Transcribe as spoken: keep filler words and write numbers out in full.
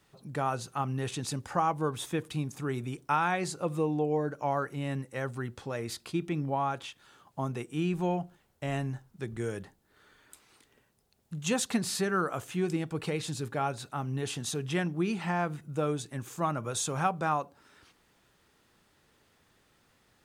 God's omniscience. In Proverbs fifteen three, the eyes of the Lord are in every place, keeping watch on the evil and the good. Just consider a few of the implications of God's omniscience. So, Jen, we have those in front of us. So how about